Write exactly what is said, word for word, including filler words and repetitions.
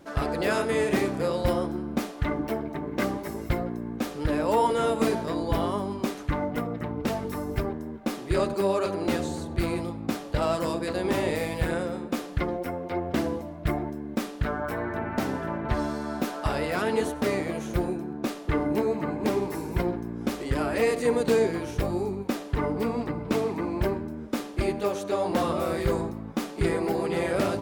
огнями реклам, неоновых ламп. Бьет город мне в спину, торопит меня, а я не спешу, я этим дышу. И то, что мое, ему не отдать.